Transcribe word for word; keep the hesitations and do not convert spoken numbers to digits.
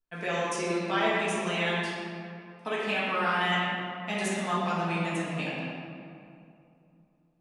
Able to buy a piece of land, put a camper on it, and just come up on the weekends and camp.